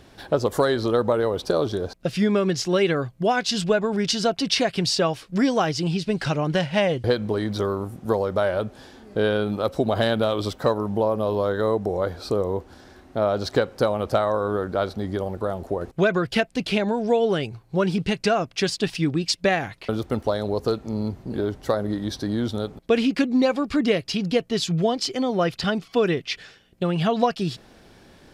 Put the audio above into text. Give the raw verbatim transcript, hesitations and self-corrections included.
That's a phrase that everybody always tells you. A few moments later, watch as Weber reaches up to check himself, realizing he's been cut on the head. Head bleeds are really bad. And I pulled my hand out, it was just covered in blood, and I was like, oh boy. So uh, I just kept telling the tower, I just need to get on the ground quick. Weber kept the camera rolling, one he picked up just a few weeks back. I've just been playing with it and you know, trying to get used to using it. But he could never predict he'd get this once-in-a-lifetime footage, knowing how lucky